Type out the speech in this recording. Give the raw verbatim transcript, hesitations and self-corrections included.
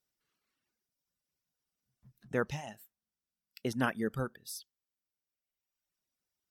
Their path is not your purpose.